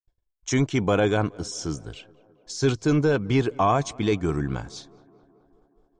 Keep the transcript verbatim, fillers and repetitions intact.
Çünkü baragan ıssızdır. Sırtında bir ağaç bile görülmez.